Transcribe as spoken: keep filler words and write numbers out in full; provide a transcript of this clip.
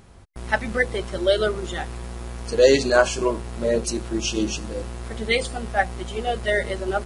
Happy birthday to Layla Rujak. Today is National Manatee Appreciation Day. For today's fun fact, did you know there is enough